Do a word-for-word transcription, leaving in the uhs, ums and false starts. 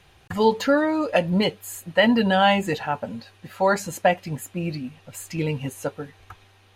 Vulturo admits, then denies it happened, before suspecting Speedy of stealing his supper.